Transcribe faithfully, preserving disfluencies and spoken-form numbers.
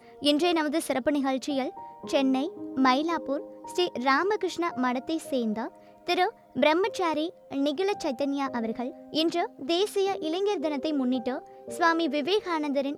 இன்றைய நமது சிறப்பு நிகழ்ச்சியில் சென்னை மயிலாப்பூர் ஸ்ரீ ராமகிருஷ்ண மடத்தை சேர்ந்த திரு பிரம்மச்சாரி நிகில சைத்தன்யா அவர்கள் இன்று தேசிய இளைஞர் தினத்தை முன்னிட்டு சுவாமி விவேகானந்தரின்